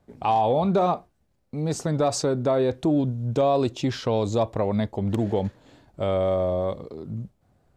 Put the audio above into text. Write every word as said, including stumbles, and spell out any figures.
A onda mislim da se da je tu Dalić išao zapravo nekom drugom uh,